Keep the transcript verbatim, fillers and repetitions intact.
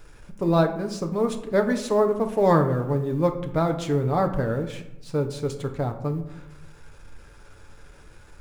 The likeness of most every sort of a foreigner when you looked about you in our parish, said Sister Kaplan.